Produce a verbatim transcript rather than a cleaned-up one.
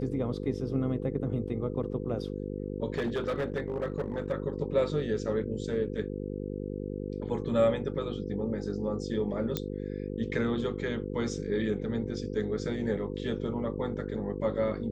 Entonces digamos que esa es una meta que también tengo a corto plazo. Ok, yo también tengo una cor- meta a corto plazo y es abrir un C B T. Afortunadamente, pues los últimos meses no han sido malos y creo yo que, pues evidentemente, si tengo ese dinero quieto en una cuenta que no me paga